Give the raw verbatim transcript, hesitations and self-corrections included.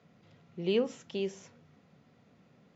lil skies